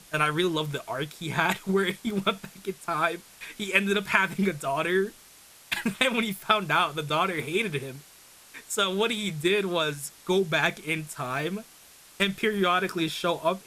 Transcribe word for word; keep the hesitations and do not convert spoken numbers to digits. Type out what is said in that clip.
and I really loved the arc he had where he went back in time. He ended up having a daughter, and then when he found out, the daughter hated him. So what he did was go back in time and periodically show up